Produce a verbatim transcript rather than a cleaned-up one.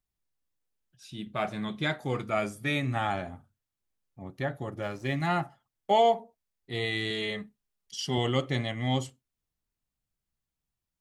Sí, parce, no te acordás de nada. No te acordás de nada. O eh, solo tener nuevos